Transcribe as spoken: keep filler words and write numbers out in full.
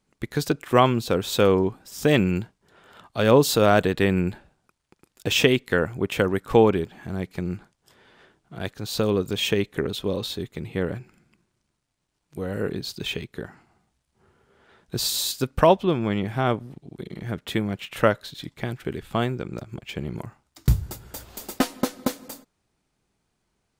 because the drums are so thin, I also added in a shaker, which I recorded, and I can I can solo the shaker as well, so you can hear it. Where is the shaker? This, the problem when you have when you have too much tracks is you can't really find them that much anymore.